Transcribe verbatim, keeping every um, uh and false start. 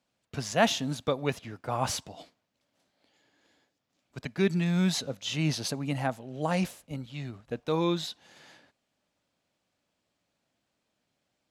possessions, but with your gospel. With the good news of Jesus, that we can have life in you, that those